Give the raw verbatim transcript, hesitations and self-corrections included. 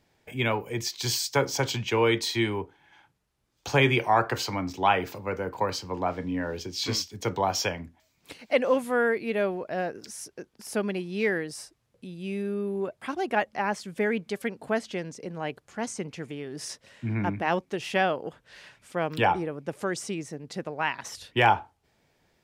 You know, it's just st- such a joy to play the arc of someone's life over the course of eleven years. It's just, mm. it's a blessing. And over, you know, uh, so many years, you probably got asked very different questions in like press interviews mm-hmm. about the show from, yeah. you know, the first season to the last. Yeah.